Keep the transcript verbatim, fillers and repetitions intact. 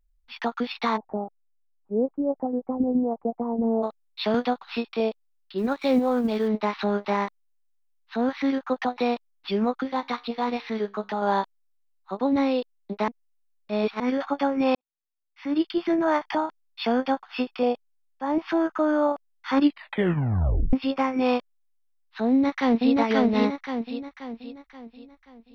取得した後、重機を取るために開けた穴を消毒して、木の線を埋めるんだそうだ。そうすることで、樹木が立ち枯れすることは、ほぼない、んだ。えー、なるほどね。擦り傷の後、消毒して、絆創膏を貼り付ける感じだね。そんな感じだよな。